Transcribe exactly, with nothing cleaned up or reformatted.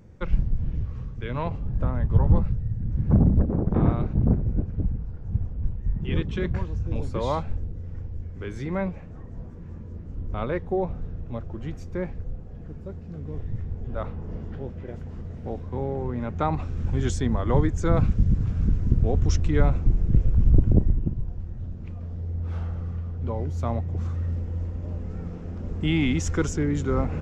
Eno, tam je groba. A Ireček, Musala, Безимен, Алеко, маркоджиците. Да. Охо, и натам, виждаш се има Льовица, Лопушкия, долу Самоков. И Искър се вижда.